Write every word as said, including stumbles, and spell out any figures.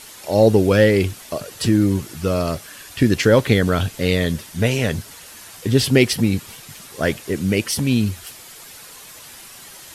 all the way uh, to the to the trail camera, and man, it just makes me like it makes me